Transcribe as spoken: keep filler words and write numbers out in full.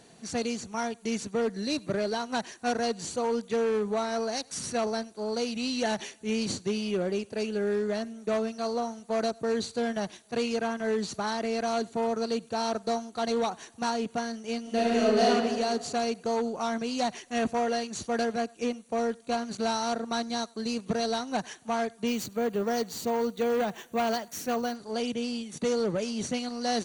Sa Smart this bird libre lang. Red Soldier while Excellent Lady uh, is the ready trailer and going along for the first turn. Uh, three runners batted out for the lead. Cardong Kaniwa, Maipan in the middle area outside. Go Army. Uh, four lengths further back in fourth comes La Armagnac libre lang. Uh, Mark this bird Red Soldier uh, while Excellent Lady still racing in less.